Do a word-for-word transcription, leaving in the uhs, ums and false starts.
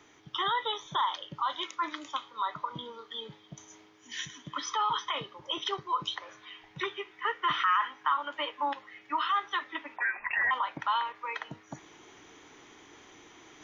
Can I just say, I did bring stuff in my Courtney review. Star Stable, if you're watching this, flip it, put the hands down a bit more. Your hands don't flip it like bird wings.